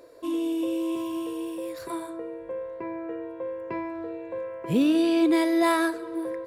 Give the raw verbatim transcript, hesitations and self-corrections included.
Une larme